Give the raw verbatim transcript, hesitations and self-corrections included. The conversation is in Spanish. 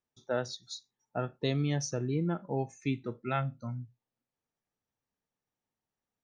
crustáceos, artemia salina o fitoplancton.